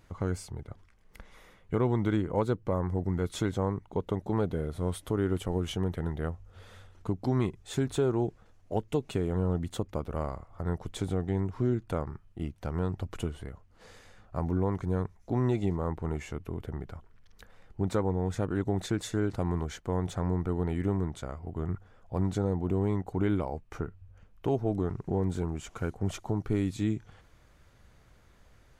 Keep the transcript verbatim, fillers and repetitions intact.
하겠습니다. 여러분들이 어젯밤 혹은 며칠 전 꿨던 꿈에 대해서 스토리를 적어주시면 되는데요. 그 꿈이 실제로 어떻게 영향을 미쳤다더라 하는 구체적인 후일담이 있다면 덧붙여주세요. 아, 물론 그냥 꿈 얘기만 보내주셔도 됩니다. 문자번호 샵 일공칠칠, 단문 오십 원, 장문 백 원의 유료 문자, 혹은 언제나 무료인 고릴라 어플, 또 혹은 우원재 뮤지카의 공식 홈페이지